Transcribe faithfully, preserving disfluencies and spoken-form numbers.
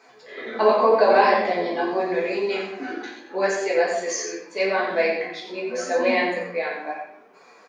Abakobwa bahatanye na Honorine bose basesurutse bambaye bikini gusa we yanze kuyambara.